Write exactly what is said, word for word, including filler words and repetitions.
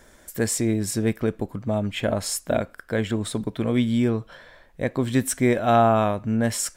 Jste si zvykli, pokud mám čas, tak každou sobotu nový díl, jako vždycky, a dnes